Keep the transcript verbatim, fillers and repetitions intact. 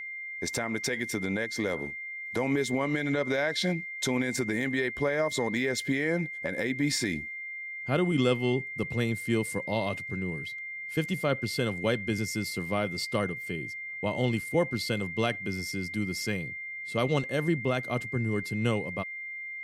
It's time to take it to the next level. Don't miss one minute of the action. Tune into the N B A playoffs on E S P N and A B C. How do we level the playing field for all entrepreneurs? fifty-five percent of white businesses survive the startup phase, while only four percent of black businesses do the same. So I want every black entrepreneur to know about